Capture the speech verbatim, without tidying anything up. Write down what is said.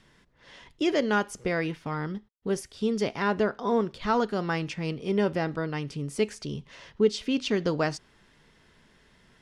Even Knott's Berry Farm was keen to add their own Calico mine train in November nineteen sixty, which featured the West